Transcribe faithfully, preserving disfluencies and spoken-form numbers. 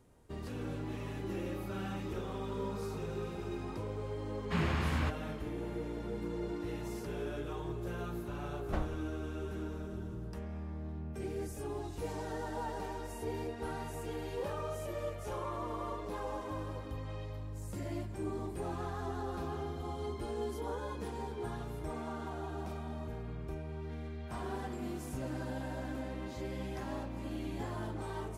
J'ai appris à